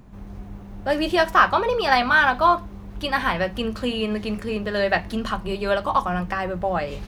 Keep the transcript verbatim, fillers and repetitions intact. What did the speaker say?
วิธีรักษาก็ไม่ได้มีอะไรมากแล้วก็กินอาหารแบบกินคลีนกินคลีนไปเลยแบบกินผักเยอะๆแล้วก็ออกกำลังกายบ่อยๆ